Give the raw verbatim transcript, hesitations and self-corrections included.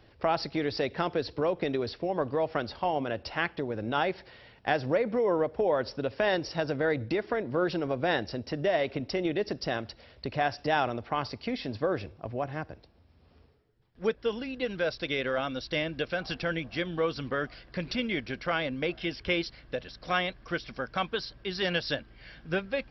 Prosecutors say Compass broke into his former girlfriend's home and attacked her with a knife. As Ray Brewer reports, the defense has a very different version of events and today continued its attempt to cast doubt on the prosecution's version of what happened. With the lead investigator on the stand, defense attorney Jim Rosenberg continued to try and make his case that his client, Christopher Compass, is innocent. The victim